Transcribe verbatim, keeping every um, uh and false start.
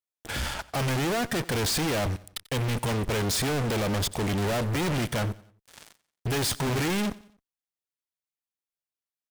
A medida que crecía en mi comprensión de la masculinidad bíblica, descubrí